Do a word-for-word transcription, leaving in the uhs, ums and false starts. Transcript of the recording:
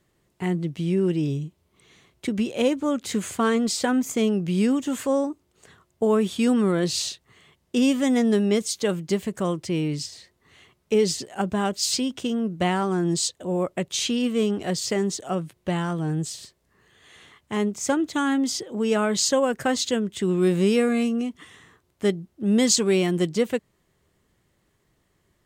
and beauty. To be able to find something beautiful or humorous, even in the midst of difficulties, is about seeking balance or achieving a sense of balance. And sometimes we are so accustomed to revering the misery and the difficulty